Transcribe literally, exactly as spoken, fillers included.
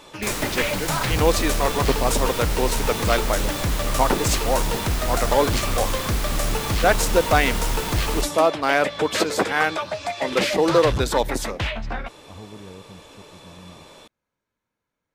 Rejected. He knows he is not going to pass out of that course with a missile pilot. Not his fault. Not at all his fault. That's the time Ustad Nair puts his hand on the shoulder of this officer.